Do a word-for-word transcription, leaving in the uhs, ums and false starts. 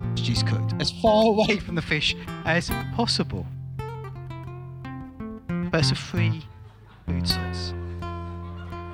stew's cooked as far away from the fish as possible. But it's a free food source.